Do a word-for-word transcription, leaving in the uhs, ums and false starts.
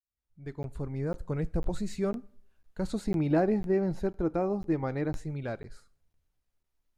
De conformidad con esta posición, casos similares deben ser tratados de maneras similares.